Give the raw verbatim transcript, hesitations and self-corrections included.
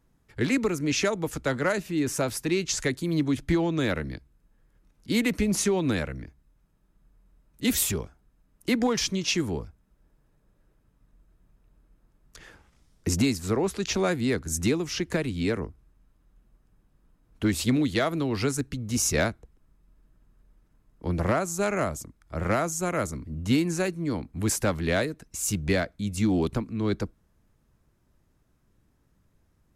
Либо размещал бы фотографии со встреч с какими-нибудь пионерами или пенсионерами. И все. И больше ничего. Здесь взрослый человек, сделавший карьеру. То есть ему явно уже за пятьдесят. Он раз за разом, раз за разом, день за днем выставляет себя идиотом, но это